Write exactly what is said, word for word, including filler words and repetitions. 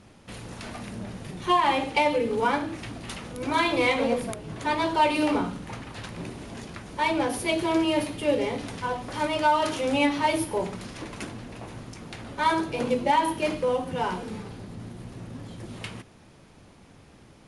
Hi everyone, my name is Tanaka Ryuma. I'm a second year student at Kamigawa Junior High School. I'm in the basketball club.